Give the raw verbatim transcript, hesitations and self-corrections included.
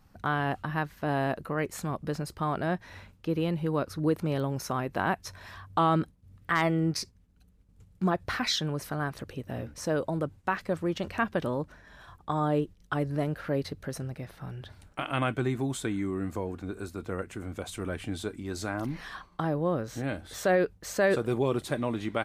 I, I have a great smart business partner, Gideon, who works with me alongside that. Um, and my passion was philanthropy, though. So on the back of Regent Capital, I I then created Prism the Gift Fund. And I believe also you were involved in the, as the Director of Investor Relations at Yazam. I was. Yes. So, so, so the world of technology back